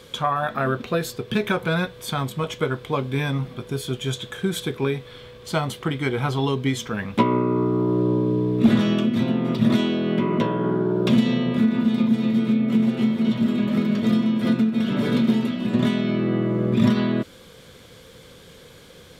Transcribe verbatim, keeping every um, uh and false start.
guitar. I replaced the pickup in it. It sounds much better plugged in, but this is just acoustically. It sounds pretty good. It has a low B string.